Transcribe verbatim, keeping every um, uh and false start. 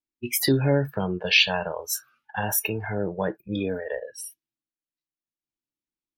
speaks to her from the shadows, asking her what year it is.